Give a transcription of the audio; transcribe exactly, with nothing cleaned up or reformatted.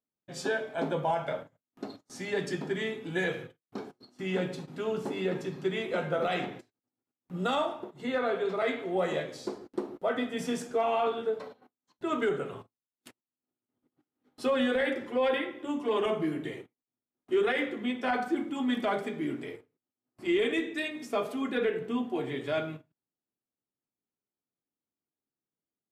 at the bottom, C H three left, C H two, C H three at the right. Now here I will write O H. What is this is called? two butanol. So you write chlorine, two chlorobutane. You write methoxy, two methoxybutane. See, anything substituted in two position